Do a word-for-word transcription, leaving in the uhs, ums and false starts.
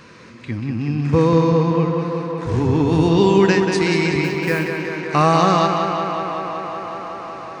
കൂടെ ചിരിക്കാൻ ആ